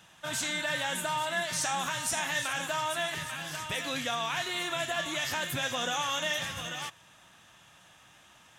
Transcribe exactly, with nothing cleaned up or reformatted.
شیر یزدانه شاهنشه مردانه بگو یا علی مدد یه خط به قرآنه